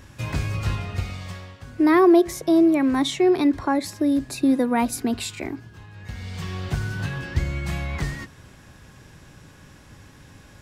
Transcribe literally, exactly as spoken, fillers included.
Now mix in your mushroom and parsley to the rice mixture.